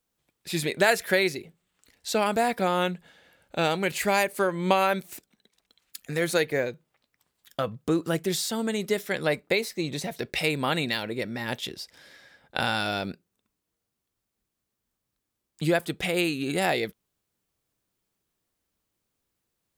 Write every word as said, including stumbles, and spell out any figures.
Excuse me. That's crazy. So I'm back on. Uh, I'm going to try it for a month. And there's like a a boot. Like there's so many different, like basically you just have to pay money now to get matches. Um, you have to pay. Yeah. You have